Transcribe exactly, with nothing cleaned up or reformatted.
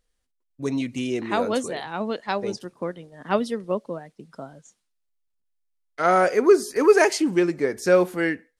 when you D M me. How was Twitter. it? How was how Thank was recording that? How was your vocal acting class? Uh, it was it was actually really good. So for